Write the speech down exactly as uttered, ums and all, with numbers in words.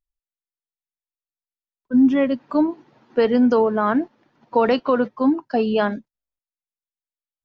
குன்றெடுக்கும் பெருந்தோளான் கொடைகொடுக்கும் கையான்!